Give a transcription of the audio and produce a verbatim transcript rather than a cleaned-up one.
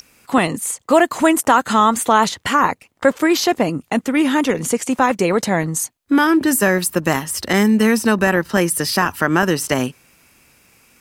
Quince. Go to quince.com slash pack for free shipping and three sixty-five day returns. Mom deserves the best, and there's no better place to shop for Mother's Day